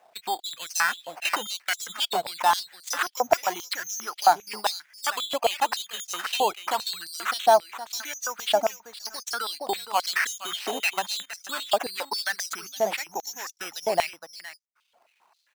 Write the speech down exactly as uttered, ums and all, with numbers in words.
dịch vụ bình ổn giá, cùng với sự phát triển giá sẽ giúp công tác quản lý trở nên hiệu quả, minh bạch, đáp ứng yêu cầu phát triển kinh tế xã hội trong tình hình mới ra sao. Phóng viên giao thông có cuộc trao đổi cùng phó giáo sư tiến sĩ Đặng Văn Hưng, nguyên phó chủ nhiệm Ủy ban Tài chính Ngân sách của Quốc hội về vấn đề này.